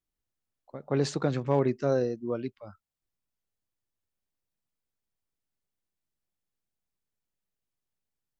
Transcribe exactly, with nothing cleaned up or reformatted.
¿Cuál, cuál es tu canción favorita de Dua Lipa?